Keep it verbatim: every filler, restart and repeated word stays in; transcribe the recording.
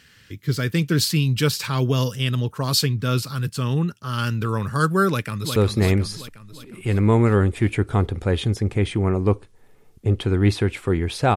because I think they're seeing just how well Animal Crossing does on its own on their own hardware, like on the like those on names like on the, like on the, in a moment or in future contemplations, in case you want to look into the research for yourself.